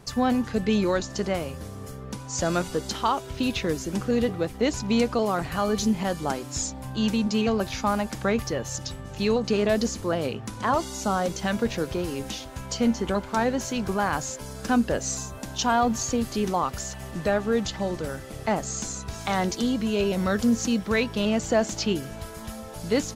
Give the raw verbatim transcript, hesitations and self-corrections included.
This one could be yours today. Some of the top features included with this vehicle are halogen headlights, E B D electronic brake disc, fuel data display, outside temperature gauge, tinted or privacy glass, compass, child safety locks, beverage holder, S, and E B A emergency brake assist. This